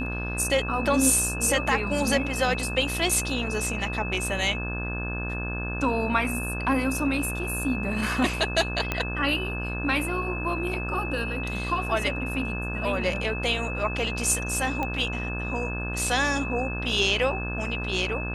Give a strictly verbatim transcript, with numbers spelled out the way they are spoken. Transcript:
Cê- então Alguns, você meu tá com Deus, os né? episódios bem fresquinhos assim na cabeça, né? Tô, mas ah, eu sou meio esquecida. Aí, mas eu vou me recordando aqui. Qual foi o Olha, seu preferido? Você olha, lembra? eu tenho aquele de San San Rupi- Ru- San Rupiero, Runipiero.